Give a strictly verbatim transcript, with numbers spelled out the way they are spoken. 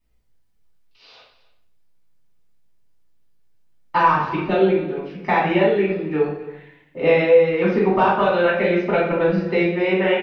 Ah, fica lindo, ficaria lindo. É, eu fico babando naqueles programas de T V, né?